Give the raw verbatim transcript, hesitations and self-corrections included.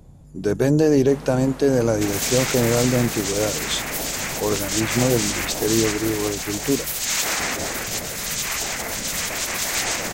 Depende directamente de la Dirección General de Antigüedades, organismo del Ministerio Griego de Cultura.